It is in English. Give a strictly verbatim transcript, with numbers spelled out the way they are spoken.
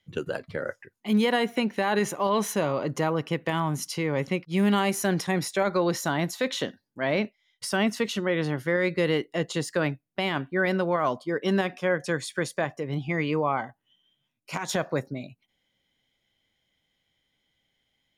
to that character. And yet I think that is also a delicate balance too. I think you and I sometimes struggle with science fiction, right? Science fiction writers are very good at, at just going, bam, you're in the world. You're in that character's perspective and here you are. Catch up with me.